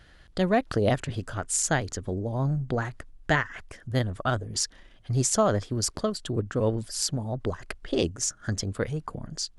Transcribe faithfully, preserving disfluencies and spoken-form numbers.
directly after he caught sight of a long black back, then of others, and he saw that he was close to a drove of small black pigs hunting for acorns.